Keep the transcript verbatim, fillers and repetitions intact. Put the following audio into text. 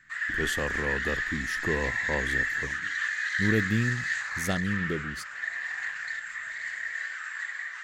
پسر را در پیشگاه حاضر کن. نورالدین زمین ببوسید.